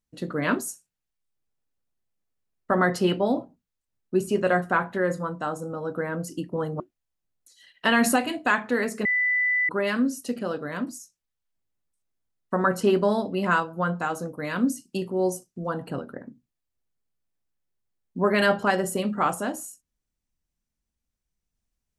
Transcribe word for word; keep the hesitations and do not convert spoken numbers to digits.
to grams. From our table, we see that our factor is one thousand milligrams equaling one. And our second factor is going to be grams to kilograms. From our table, we have one thousand grams equals one kilogram. We're going to apply the same process